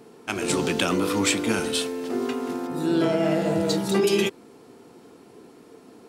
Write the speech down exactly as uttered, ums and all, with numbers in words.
Damage will be done before she goes. Let me